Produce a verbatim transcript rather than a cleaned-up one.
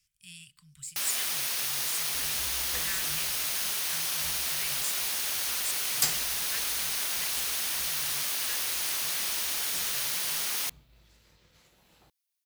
e composizione